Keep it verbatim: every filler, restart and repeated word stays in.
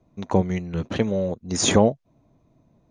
comme une prémonition.